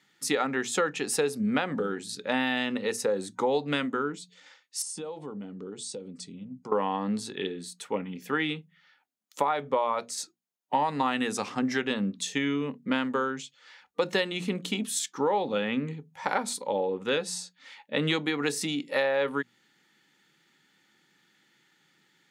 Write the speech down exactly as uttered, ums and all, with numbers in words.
See, under search, it says members, and it says gold members, silver members, seventeen, bronze is twenty-three, five bots, online is one hundred two members, but then you can keep scrolling past all of this, and you'll be able to see every